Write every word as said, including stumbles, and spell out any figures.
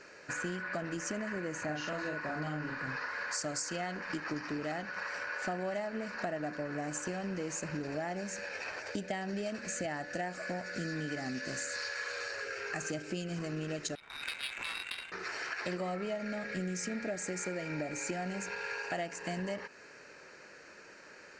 Así, condiciones de desarrollo económico, social y cultural favorables para la población de esos lugares y también se atrajo inmigrantes. Hacia fines de mil ochocientos, el gobierno inició un proceso de inversiones para extender